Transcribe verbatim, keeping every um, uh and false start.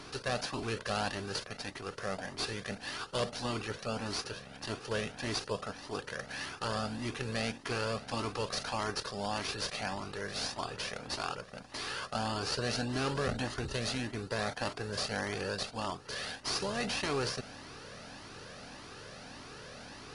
But that's what we've got in this particular program. So you can upload your photos to, to Facebook or Flickr. Um, you can make uh, photo books, cards, collages, calendars, slideshows out of it. Uh, so there's a number of different things you can back up in this area as well. Slideshow is the